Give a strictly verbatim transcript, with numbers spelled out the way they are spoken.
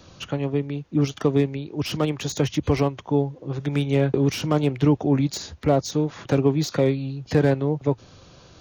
mieszkaniowymi i użytkowymi, utrzymaniem czystości i porządku w gminie, utrzymaniem dróg, ulic, placów, targowiska i terenu wokół